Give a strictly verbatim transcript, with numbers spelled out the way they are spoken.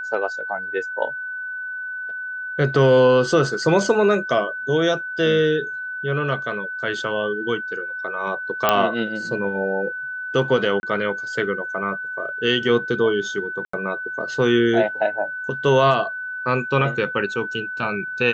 探した感じですか？えっと、そうですね。そもそもなんか、どうやっうん。て世の中の会社は動いてるのかなとか、うんうんうんその、どこでお金を稼ぐのかなとか、営業ってどういう仕事かなとか、そういうはいはいはい。ことは、なんとなくやっぱり長期インターンで